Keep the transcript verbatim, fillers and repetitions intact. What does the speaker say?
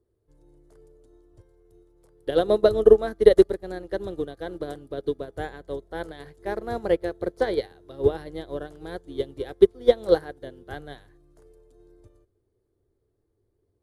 Dalam membangun rumah tidak diperkenankan menggunakan bahan batu bata atau tanah karena mereka percaya bahwa hanya orang mati yang diapit liang lahat dan tanah.